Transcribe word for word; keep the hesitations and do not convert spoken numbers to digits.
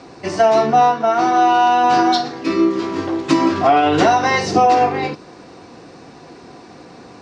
It's on my mind. Our love is for